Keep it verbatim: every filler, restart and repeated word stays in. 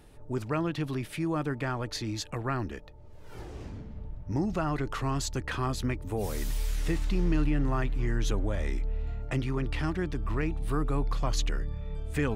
with relatively few other galaxies around it. Move out across the cosmic void, fifty million light years away, and you encounter the Great Virgo Cluster, filled